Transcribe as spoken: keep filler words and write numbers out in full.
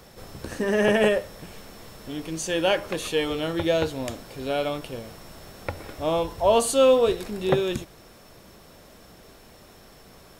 You can say that cliche whenever you guys want, because I don't care. Um, also, what you can do is you